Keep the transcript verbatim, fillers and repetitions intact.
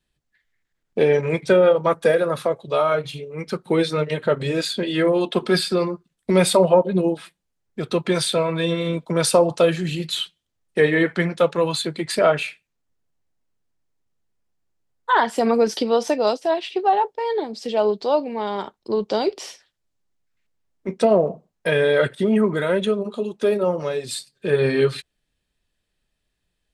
É muita matéria na faculdade, muita coisa na minha cabeça e eu tô precisando começar um hobby novo. Eu tô pensando em começar a lutar jiu-jitsu. E aí eu ia perguntar pra você o que que você acha. Ah, se é uma coisa que você gosta, eu acho que vale a pena. Você já lutou alguma luta antes? Então, é, aqui em Rio Grande eu nunca lutei não, mas é, eu